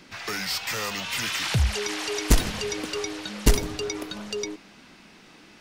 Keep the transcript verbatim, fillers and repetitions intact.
Bass cannon kick it.